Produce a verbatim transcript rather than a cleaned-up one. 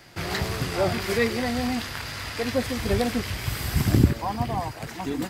Sudah, ini, ini, ini. Kan itu sudah, kan itu. Oh, no, no.